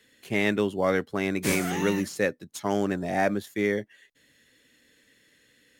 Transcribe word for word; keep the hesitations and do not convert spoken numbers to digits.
candles while they're playing the game to really set the tone and the atmosphere.